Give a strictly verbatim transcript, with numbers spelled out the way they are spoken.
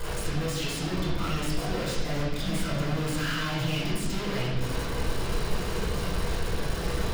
Submits just ludicrous force and a piece of the most high-handed stealing.